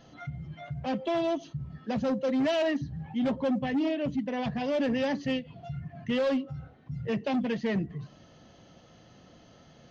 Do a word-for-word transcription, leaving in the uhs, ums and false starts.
a todas las autoridades y los compañeros y trabajadores de A C E que hoy están presentes.